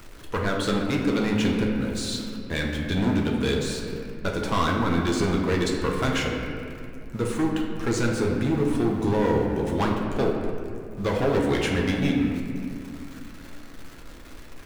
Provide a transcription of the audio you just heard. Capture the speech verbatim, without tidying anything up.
perhaps an eighth of an inch in thickness, and denuded of this, at the time when it is in the greatest perfection, the fruit presents a beautiful globe of white pulp, the whole of which may be eaten.